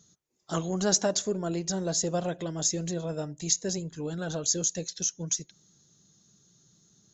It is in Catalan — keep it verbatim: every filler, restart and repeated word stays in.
Alguns estats formalitzen les seves reclamacions irredemptistes incloent-les als seus textos constitucionals.